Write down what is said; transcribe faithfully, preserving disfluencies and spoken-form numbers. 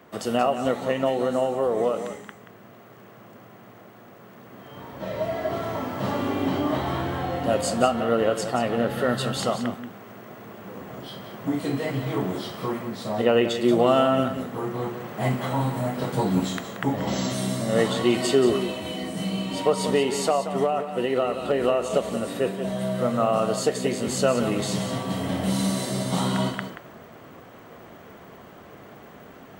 It's an album they're playing over and over, or what? That's nothing really, that's kind of interference or something. We can then hear whispering inside. They got H D one. And contact the police. And H D two. It's supposed to be soft rock, but they play a lot of stuff from the fifth, from uh, the sixties and seventies.